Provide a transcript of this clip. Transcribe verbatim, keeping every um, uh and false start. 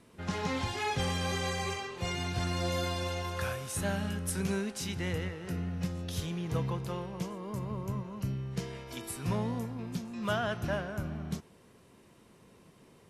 改札口で君のこといつもまた